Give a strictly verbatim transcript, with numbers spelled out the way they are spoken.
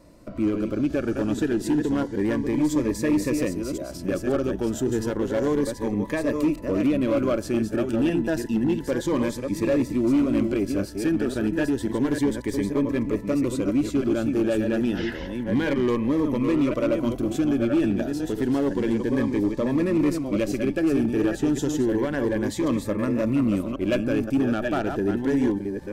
rápido que permite reconocer el síntoma mediante el uso de seis esencias. De acuerdo con sus desarrolladores, con cada kit podrían evaluarse entre quinientas y mil personas y será distribuido en empresas, centros sanitarios y comercios que se encuentren prestando servicio durante el aislamiento. Merlo, nuevo convenio para la construcción de viviendas, fue firmado por el intendente Gustavo Menéndez y la secretaria de Integración Sociourbana de la Nación, Fernanda Miño. El acta destina una parte del predio